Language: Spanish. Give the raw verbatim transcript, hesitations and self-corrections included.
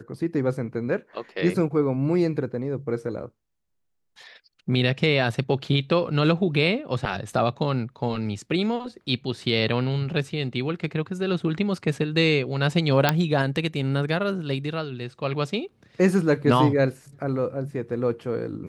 cosita y vas a entender. Ok. Y es un juego muy entretenido por ese lado. Mira que hace poquito no lo jugué, o sea, estaba con, con mis primos y pusieron un Resident Evil que creo que es de los últimos, que es el de una señora gigante que tiene unas garras, Lady Radulesco o algo así. Esa es la que No, sigue al, al, al siete, el ocho, el,